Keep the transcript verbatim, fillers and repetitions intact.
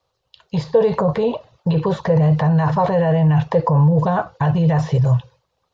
Historikoki, gipuzkera eta nafarreraren arteko muga adierazi du.